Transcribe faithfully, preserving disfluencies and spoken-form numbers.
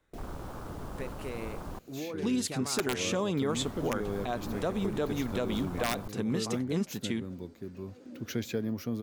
Please consider showing your support at w w w dot thomistic institute.